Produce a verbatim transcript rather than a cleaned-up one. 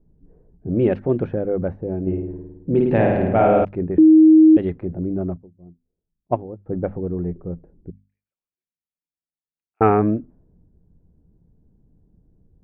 Miért fontos erről beszélni, mit tehetünk vállalatként és egyébként a mindennapokban ahhoz, hogy befogadó légkört. Um,